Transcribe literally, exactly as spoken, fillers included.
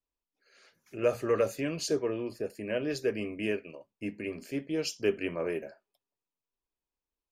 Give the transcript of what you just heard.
La floración se produce a finales del invierno y principios de primavera.